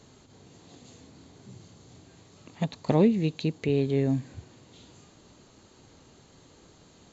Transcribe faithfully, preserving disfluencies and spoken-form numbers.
открой википедию